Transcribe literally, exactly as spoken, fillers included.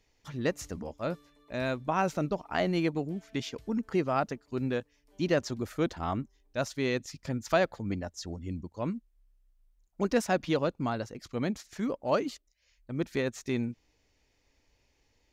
letzte Woche äh, war es dann doch einige berufliche und private Gründe, die dazu geführt haben, dass wir jetzt keine Zweierkombination hinbekommen. Und deshalb hier heute mal das Experiment für euch, damit wir jetzt den